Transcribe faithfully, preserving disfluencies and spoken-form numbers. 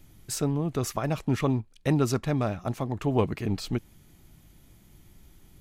ist dann, ne, dass Weihnachten schon Ende September, Anfang Oktober beginnt mit